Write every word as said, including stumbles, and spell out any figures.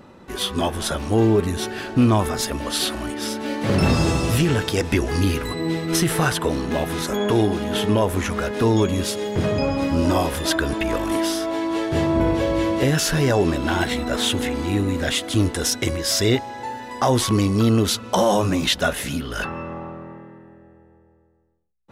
Novos amores, novas emoções. Vila que é Belmiro se faz com novos atores, novos jogadores, novos campeões. Essa é a homenagem da Souvenir e das tintas M C aos meninos homens da Vila.